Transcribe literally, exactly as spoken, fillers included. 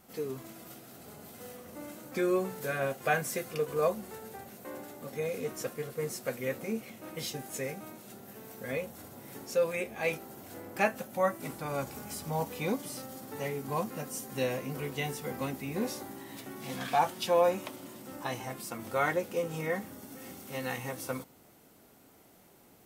to do the pancit luglog. Okay, it's a Philippine spaghetti, I should say, right? So we I cut the pork into small cubes. There you go. That's the ingredients we're going to use. And a bok choy. I have some garlic in here, and I have some